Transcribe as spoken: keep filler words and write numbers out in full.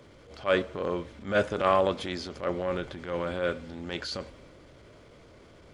type of methodologies if I wanted to go ahead and make some